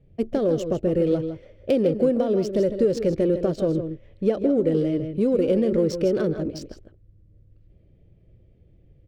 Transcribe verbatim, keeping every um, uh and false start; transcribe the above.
talouspaperilla ennen kuin valmistelet työskentelytason ja uudelleen juuri ennen ruiskeen antamista.